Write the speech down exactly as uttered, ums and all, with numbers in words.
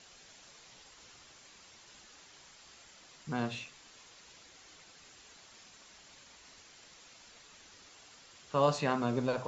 ماشي. خلاص يا عم هجيب لك